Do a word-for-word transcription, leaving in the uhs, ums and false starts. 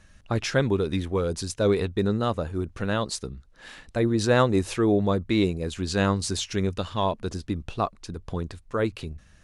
I trembled at these words as though it had been another who had pronounced them. They resounded through all my being as resounds the string of the harp that has been plucked to the point of breaking.